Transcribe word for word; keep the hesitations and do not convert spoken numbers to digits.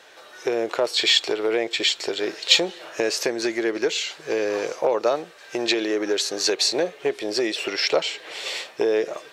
e, kas çeşitleri ve renk çeşitleri için e, sitemize girebilir. E, oradan inceleyebilirsiniz hepsini. Hepinize iyi sürüşler. E,